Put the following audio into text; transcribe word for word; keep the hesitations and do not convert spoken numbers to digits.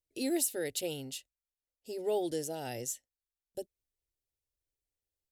Ears for a change. He rolled his eyes. But